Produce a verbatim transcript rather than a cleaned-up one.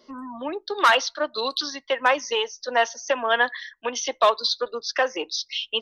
muito mais produtos e ter mais êxito nessa Semana Municipal dos Produtos Caseiros.